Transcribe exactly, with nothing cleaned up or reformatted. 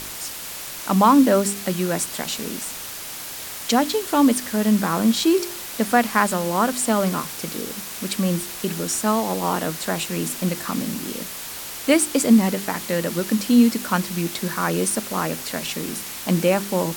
among those are U S Treasuries. Judging from its current balance sheet, the Fed has a lot of selling off to do, which means it will sell a lot of Treasuries in the coming year. This is another factor that will continue to contribute to higher supply of Treasuries and therefore